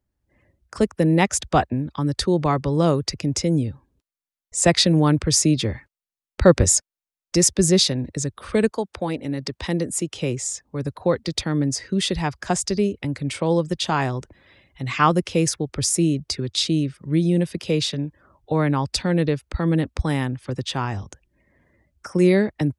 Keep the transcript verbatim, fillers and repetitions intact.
Click the Next button on the toolbar below to continue. Section one Procedure. Purpose. Disposition is a critical point in a dependency case where the court determines who should have custody and control of the child and how the case will proceed to achieve reunification or an alternative permanent plan for the child. Clear and